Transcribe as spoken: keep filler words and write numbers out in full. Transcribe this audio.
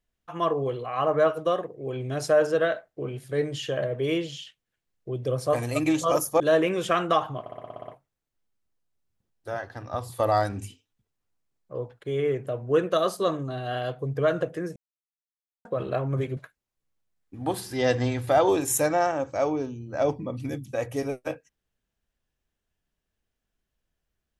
احمر والعربي اخضر والماس ازرق والفرنش بيج والدراسات كان الانجليش اصفر. اصفر. لا الانجليش عندي احمر. ده كان اصفر عندي. اوكي طب وانت اصلا آه، كنت بقى انت بتنزل ولا هم بيجيبوا؟ بص يعني في اول السنه، في اول اول ما بنبدا كده